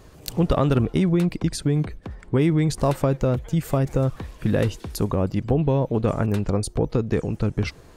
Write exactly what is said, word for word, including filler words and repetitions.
Unter anderem A-Wing, X-Wing, Y-Wing, Starfighter, T-Fighter, vielleicht sogar die Bomber oder einen Transporter, der unter